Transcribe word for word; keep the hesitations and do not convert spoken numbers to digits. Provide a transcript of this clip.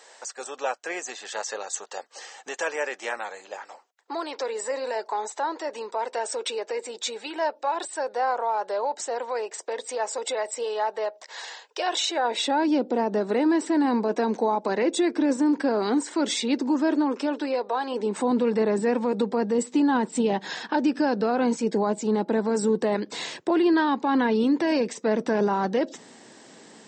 a scăzut la treizeci și șase la sută. Detalii are Diana Răileanu. Monitorizările constante din partea societății civile par să dea roade, observă experții Asociației Adept. Chiar și așa, e prea devreme să ne îmbătăm cu apă rece, crezând că, în sfârșit, guvernul cheltuie banii din fondul de rezervă după destinație, adică doar în situații neprevăzute. Polina Panainte, expertă la Adept,